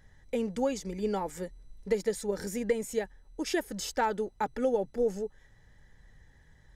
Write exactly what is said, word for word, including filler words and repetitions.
Em dois mil e nove, desde a sua residência, o chefe de Estado apelou ao povo